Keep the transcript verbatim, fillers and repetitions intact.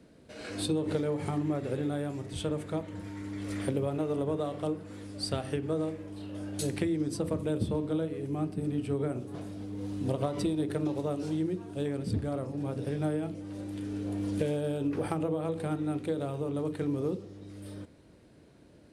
sidoo kale waxaan mahad celinayaa marti sharafka xildhibaanada labada aqal saaxiibada ee ka yimid safar dheer soo galay ee maanta inay joogaan marqaati inay ka noqdaan u yimid ayagana si gaar ah u mahad celinayaa waxaan rabaa halkaan inaan ka iraahdo laba kelmadood